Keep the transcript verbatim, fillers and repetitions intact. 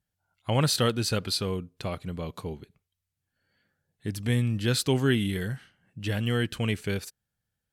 I want to start this episode talking about COVID. It's been just over a year, January twenty-fifth,